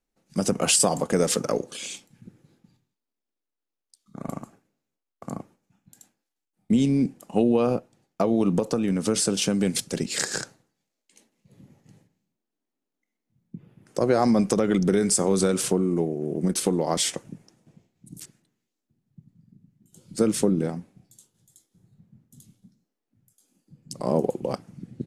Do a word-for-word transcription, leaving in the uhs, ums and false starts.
ما تبقاش صعبة كده في الأول. مين هو أول بطل يونيفرسال شامبيون في التاريخ؟ طب يا عم انت راجل برنس اهو، زي الفل ومية فل وعشرة. زي الفل يا عم. اه والله.